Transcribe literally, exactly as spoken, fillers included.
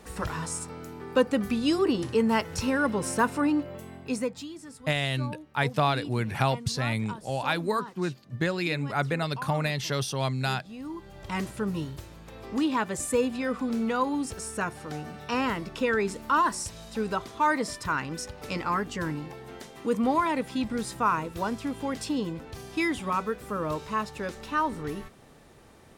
for us. But the beauty in that terrible suffering is that Jesus was and so I thought it would help saying, oh, so I worked much. with Billy and I've been on the Conan show, so I'm not. For you and for me. We have a Savior who knows suffering and carries us through the hardest times in our journey. With more out of Hebrews five, one through fourteen, here's Robert Furrow, pastor of Calvary